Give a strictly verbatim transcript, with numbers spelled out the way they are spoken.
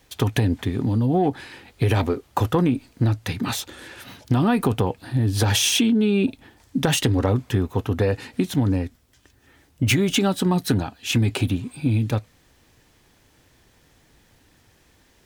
ベストじゅうというものを選ぶことになっています。長いこと雑誌に出してもらうということで、いつもねじゅういちがつ末が締め切りだった